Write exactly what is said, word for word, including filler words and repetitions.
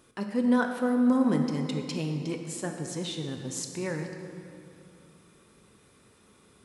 I could not for a moment entertain Dick's supposition of a spirit.